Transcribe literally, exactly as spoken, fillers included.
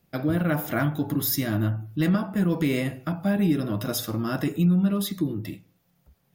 La guerra franco-prussiana, le mappe europee apparirono trasformate in numerosi punti.